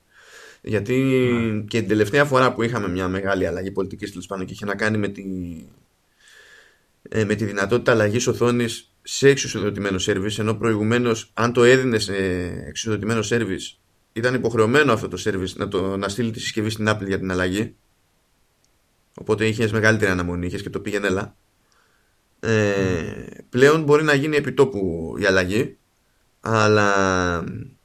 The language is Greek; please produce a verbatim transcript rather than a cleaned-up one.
Γιατί mm. και την τελευταία φορά που είχαμε μια μεγάλη αλλαγή πολιτικής τέλος πάντων και είχε να κάνει με τη, ε, με τη δυνατότητα αλλαγής οθόνης σε εξουσιοδοτημένο service, ενώ προηγουμένως αν το έδινε σε εξουσιοδοτημένο service ήταν υποχρεωμένο αυτό το service να, το, να στείλει τη συσκευή στην Apple για την αλλαγή, οπότε είχες μεγαλύτερη αναμονή, είχες και το πήγαινε έλα. Ε, mm. πλέον μπορεί να γίνει επιτόπου η αλλαγή, αλλά